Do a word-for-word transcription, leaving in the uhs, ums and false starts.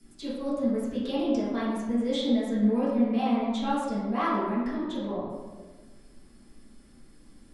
Stapleton was beginning to find his position as a Northern man in Charleston rather uncomfortable.